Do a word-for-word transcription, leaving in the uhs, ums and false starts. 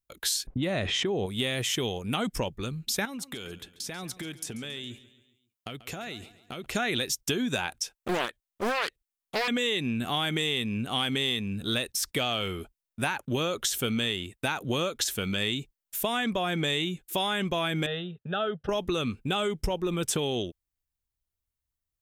Yeah, sure, yeah, sure. No problem. Sounds good. Sounds good to me. Okay, okay, let's do that. All right, all right. I'm in, I'm in, I'm in. Let's go. That works for me. That works for me. Fine by me, fine by me. No problem, no problem at all.